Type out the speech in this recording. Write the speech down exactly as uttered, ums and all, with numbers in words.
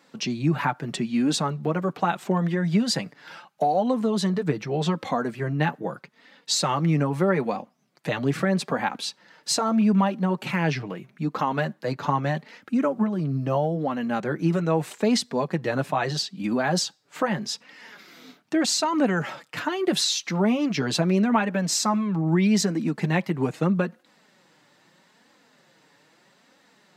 you happen to use on whatever platform you're using. All of those individuals are part of your network. Some you know very well, family, friends perhaps. Some you might know casually. You comment, they comment, but you don't really know one another, even though Facebook identifies you as friends. There are some that are kind of strangers. I mean, there might have been some reason that you connected with them, but